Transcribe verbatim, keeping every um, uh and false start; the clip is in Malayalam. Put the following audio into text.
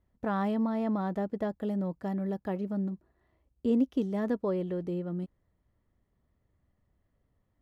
പ്രായമായ മാതാപിതാക്കളെ നോക്കാനുള്ള കഴിവൊന്നും എനിക്കില്ലാതെ പോയല്ലോ ദൈവമേ.